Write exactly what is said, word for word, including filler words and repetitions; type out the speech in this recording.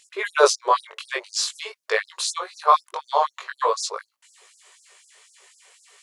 Peter doesn't mind getting his feet damaged, so he hopped along carelessly.